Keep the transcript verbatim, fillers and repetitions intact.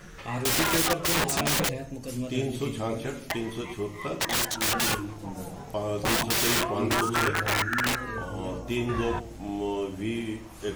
आरोपी के ऊपर कौन सी के तहत मुकदमा तीन सौ छियासठ तीन सौ चौहत्तर तीन सौ तेईस पाँच सौ छह और तीन दो वी